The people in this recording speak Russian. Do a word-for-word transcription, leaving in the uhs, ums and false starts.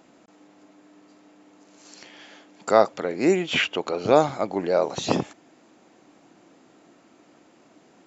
Как проверить, что коза огулялась?